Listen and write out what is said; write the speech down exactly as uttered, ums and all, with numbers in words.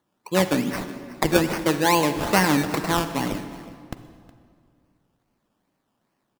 Weapons against the wall of sound for Pathfinder.